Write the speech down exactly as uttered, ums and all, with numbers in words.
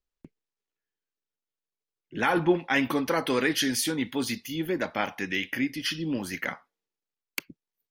L'album ha incontrato recensioni positive da parte dei critici di musica.